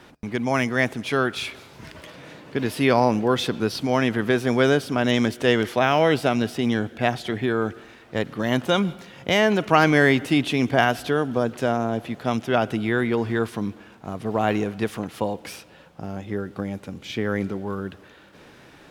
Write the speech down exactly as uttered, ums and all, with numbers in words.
Good morning, Grantham Church. Good to see you all in worship this morning. If you're visiting with us, my name is David Flowers. I'm the senior pastor here at Grantham and the primary teaching pastor, but uh, if you come throughout the year, you'll hear from a variety of different folks uh, here at Grantham sharing the Word.